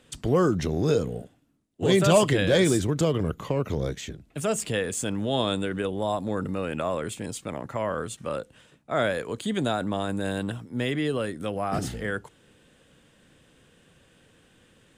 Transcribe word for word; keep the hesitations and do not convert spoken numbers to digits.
splurge a little. We well, ain't talking case, dailies. We're talking our car collection. If that's the case, then one, there'd be a lot more than a million dollars being spent on cars. But all right, well, keeping that in mind, then maybe like the last air.